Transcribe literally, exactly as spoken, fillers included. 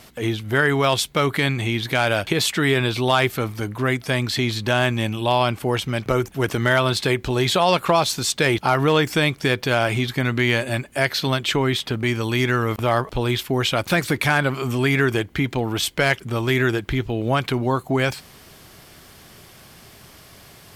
He's very well spoken. He's got a history in his life of the great things he's done in law enforcement, both with the Maryland State Police, all across the state. I really think that uh, he's going to be a, an excellent choice to be the leader of our police force. I think the kind of the leader that people respect, the leader that people want to work with.